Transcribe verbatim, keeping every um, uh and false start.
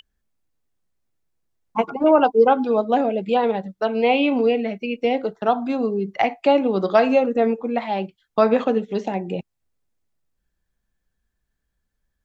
هتلاقيه ولا بيربي والله ولا بيعمل، هتفضل نايم وهي اللي هتيجي تاكل تربي وتأكل وتغير وتعمل كل حاجة، هو بياخد الفلوس على الجاهز.